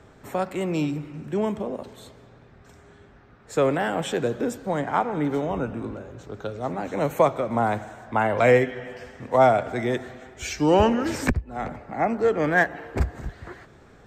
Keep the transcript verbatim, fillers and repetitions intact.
fucking knee doing pull-ups. So now, shit, at this point, I don't even want to do legs because I'm not going to fuck up my, my leg. Why? To get stronger? Nah, I'm good on that.